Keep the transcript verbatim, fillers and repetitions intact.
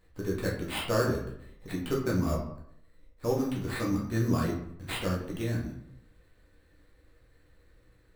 The detective started as he took them up, held them to the somewhat dim light, and started again.